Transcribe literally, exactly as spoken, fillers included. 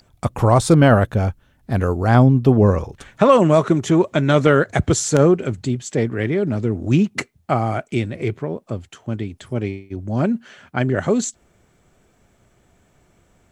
across America and around the world. Hello and welcome to another episode of Deep State Radio, another week uh, in April of twenty twenty-one. I'm your host,